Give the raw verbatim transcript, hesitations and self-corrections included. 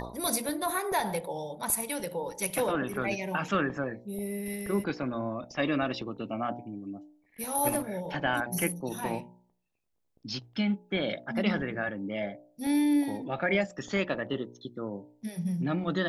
でも自分の判断でこう、まあ裁量でこう、じゃあ今日はこれぐらいやろう。あ、そうです、そうです。へすごくその、裁量のある仕事だなというふうに思います。いやーでも、ただ結構こう、はい、実験って当たり外れがあるんで、うん、こう、わかりやすく成果が出る月と、うんうん、何も出ない